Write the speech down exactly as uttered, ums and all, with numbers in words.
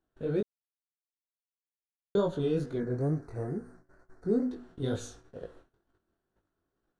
if of a is greater than ten, print yes.